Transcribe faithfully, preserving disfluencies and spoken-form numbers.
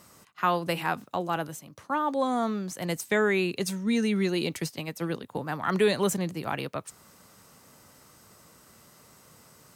how they have a lot of the same problems. And it's very, it's really, really interesting. It's a really cool memoir. I'm doing listening to the audiobook.